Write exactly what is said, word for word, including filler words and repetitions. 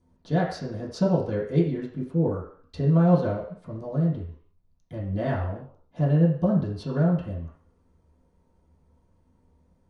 Jackson had settled there eight years before, ten miles out from the landing, and now had an abundance around him.